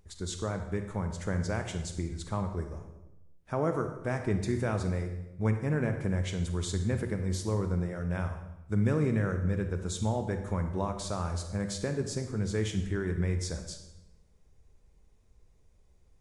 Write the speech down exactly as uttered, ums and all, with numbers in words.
described Bitcoin's transaction speed as comically low. However, back in two thousand eight, when internet connections were significantly slower than they are now, the millionaire admitted that the small Bitcoin block size and extended synchronization period made sense.